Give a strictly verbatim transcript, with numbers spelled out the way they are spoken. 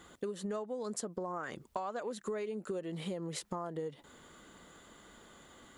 It was noble and sublime. All that was great and good in him responded.